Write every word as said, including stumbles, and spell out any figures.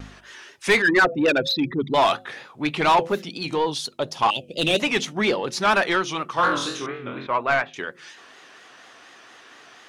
Figuring out the N F C, good luck. We can all put the Eagles atop, and I think it's real. It's not an Arizona Cardinals situation that we saw last year.